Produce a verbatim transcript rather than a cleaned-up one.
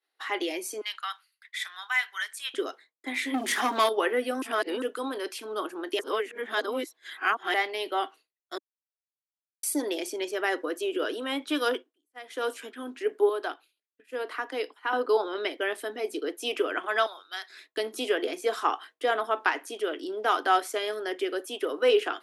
还联系那个什么外国的记者，但是你知道吗？我这英语就是根本就听不懂什么电子，我日常都会，然后在那个嗯信联系那些外国记者，因为这个比赛是要全程直播的，就是他可以他会给我们每个人分配几个记者，然后让我们跟记者联系好，这样的话把记者引导到相应的这个记者位上，